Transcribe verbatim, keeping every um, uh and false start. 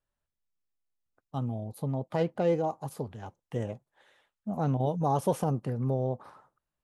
あの、その大会が阿蘇であって、あの、まあ、阿蘇山ってもう、